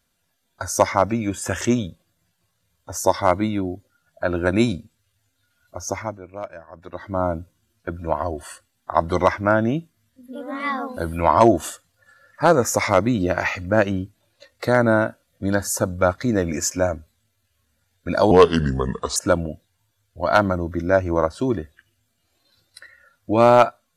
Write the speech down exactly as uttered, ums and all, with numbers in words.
الصحابي السخي، الصحابي الغني، الصحابي الرائع عبد الرحمن بن عوف. عبد الرحمن بن عوف هذا الصحابي يا أحبائي كان من السباقين للإسلام، من أوائل من أسلموا وآمنوا بالله ورسوله. وهذا